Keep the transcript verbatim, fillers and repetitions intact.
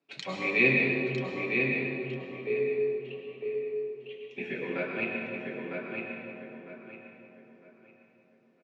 Pamilili, pamilili, pamilili, pamilili. If it will let me, if it will let me, if it will let me, if it will let me.